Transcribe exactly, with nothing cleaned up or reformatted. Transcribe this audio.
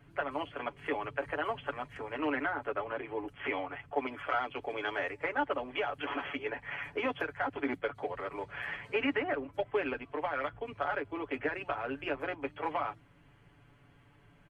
la nostra nazione, perché la nostra nazione non è nata da una rivoluzione come in Francia o come in America, è nata da un viaggio alla fine, e io ho cercato di ripercorrerlo, e l'idea era un po' quella di provare a raccontare quello che Garibaldi avrebbe trovato